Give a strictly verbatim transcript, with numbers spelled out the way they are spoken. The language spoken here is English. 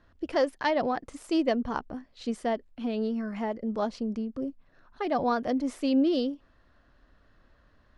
"Because I don't want to see them, Papa," she said, hanging her head and blushing deeply. "I don't want them to see me."